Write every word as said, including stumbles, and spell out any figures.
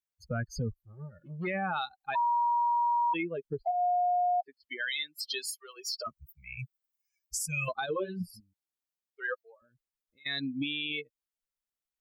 back so far. Yeah, I like her experience just really stuck with me. So I was three or four, and me